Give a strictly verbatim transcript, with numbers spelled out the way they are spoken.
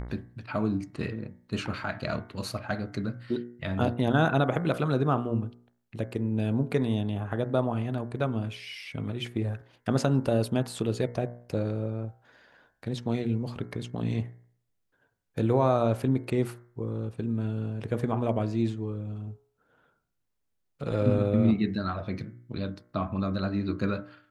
بت بتحاول ت تشرح حاجة أو توصّل حاجة وكده، يعني آه، يعني أنا أنا باحب الأفلام القديمة عمومًا، لكن ممكن يعني حاجات بقى معيّنة وكده مش ما ليش فيها، يعني مثلًا أنت سمعت الثلاثية بتاعة كان اسمه إيه المخرج كان اسمه إيه؟ اللي هو فيلم الكيف وفيلم اللي كان فيه محمود عبد العزيز و جميل آآ جدًا على فكرة، بجد بتاع محمود عبد العزيز وكده.